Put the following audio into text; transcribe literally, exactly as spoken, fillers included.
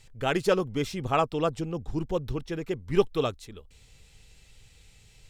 গাড়িচালক বেশি ভাড়া তোলার জন্য ঘুরপথ ধরছে দেখে বিরক্ত লাগছিল।